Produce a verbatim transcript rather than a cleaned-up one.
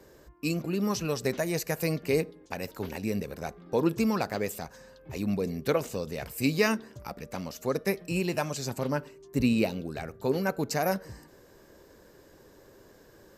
Incluimos los detalles que hacen que parezca un alien de verdad. Por último, la cabeza. Hay un buen trozo de arcilla, apretamos fuerte y le damos esa forma triangular. Con una cuchara